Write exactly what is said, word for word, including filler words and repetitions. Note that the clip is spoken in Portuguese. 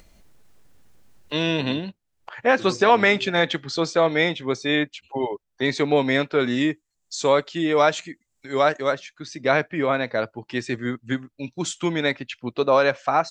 Uhum. É, socialmente, né? Tipo, socialmente, você, tipo, tem seu momento ali. Só que eu acho que eu, a- eu acho que o cigarro é pior, né, cara? Porque você vive, vive um costume, né? Que, tipo, toda hora é fácil.